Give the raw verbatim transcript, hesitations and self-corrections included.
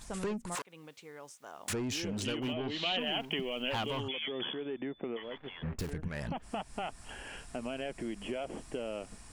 some of these marketing materials, though. Innovations yeah, that we might, will we might have to on that little brochure they do for the legislature. Scientific man. I might have to adjust uh,